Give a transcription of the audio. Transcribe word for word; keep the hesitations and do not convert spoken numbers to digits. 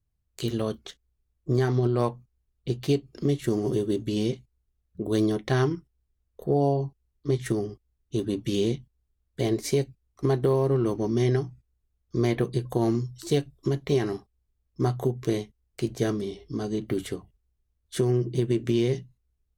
ki loc nyamo lok i kit me cungo i wi biye, gwenyo tam, kwo me cung i wi biye, pien cik ma doro lobo meno, medo i kom cik matino ma kubbe ki jami magi ducu. Cung i wi biye